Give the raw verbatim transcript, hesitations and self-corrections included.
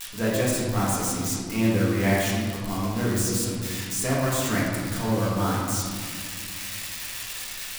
digestive processes and their reaction of the nervous system, stab our strength and color our minds.